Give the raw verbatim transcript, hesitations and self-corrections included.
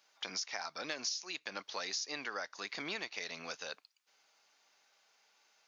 captain's cabin and sleep in a place indirectly communicating with it.